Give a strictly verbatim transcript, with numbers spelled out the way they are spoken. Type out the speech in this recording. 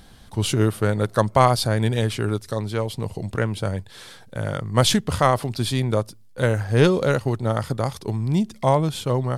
S Q L Server. En dat kan PaaS zijn in Azure. Dat kan zelfs nog on-prem zijn. Uh, maar super gaaf om te zien dat er heel erg wordt nagedacht om niet alles zomaar